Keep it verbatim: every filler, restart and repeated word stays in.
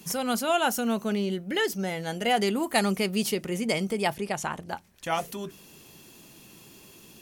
Sono sola, sono con il bluesman Andrea De Luca, nonché vicepresidente di Africa Sarda. Ciao a tutti.